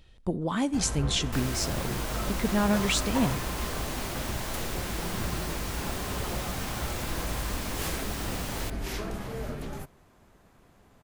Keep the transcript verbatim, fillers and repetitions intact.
But why these things should be so, he could not understand.